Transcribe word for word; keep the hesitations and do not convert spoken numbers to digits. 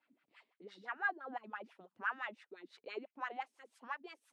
Ele parece uma besta.